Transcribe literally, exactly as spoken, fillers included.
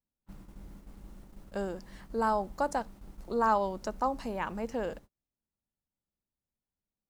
เออเราก็จะเราจะต้องพยายามให้เธอ